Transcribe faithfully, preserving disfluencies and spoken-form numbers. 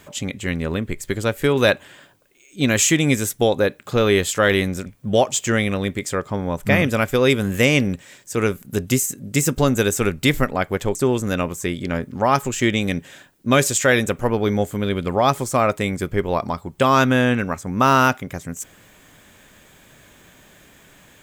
watching it during the Olympics, because I feel that, you know, shooting is a sport that clearly Australians watch during an Olympics or a Commonwealth Games. Mm. And I feel even then, sort of the dis- disciplines that are sort of different, like we're talking pistols, and then obviously, you know, rifle shooting. And most Australians are probably more familiar with the rifle side of things with people like Michael Diamond and Russell Mark and Catherine.